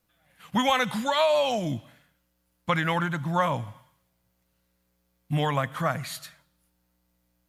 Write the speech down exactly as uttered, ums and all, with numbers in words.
We want to grow, but in order to grow more like Christ,